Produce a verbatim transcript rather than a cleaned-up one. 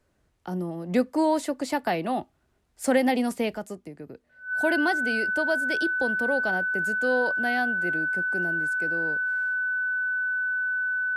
あの緑黄色社会のそれなりの生活っていう曲。これマジで飛ばずで一本取ろうかなってずっと悩んでる曲なんですけど、